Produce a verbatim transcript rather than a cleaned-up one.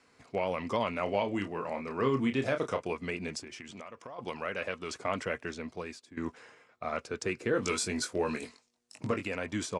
while I'm gone. Now, while we were on the road, we did have a couple of maintenance issues. Not a problem, right? I have those contractors in place to uh, to take care of those things for me. But again, I do